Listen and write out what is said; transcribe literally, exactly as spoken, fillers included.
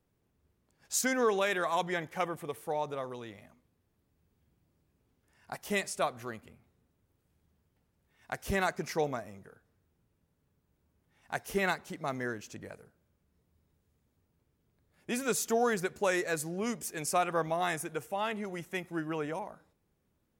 Sooner or later, I'll be uncovered for the fraud that I really am. I can't stop drinking. I cannot control my anger. I cannot keep my marriage together. These are the stories that play as loops inside of our minds that define who we think we really are.